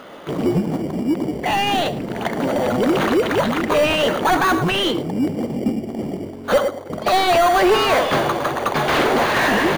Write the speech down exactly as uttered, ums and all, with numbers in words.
Hey! Hey, what about me? Hey, over here!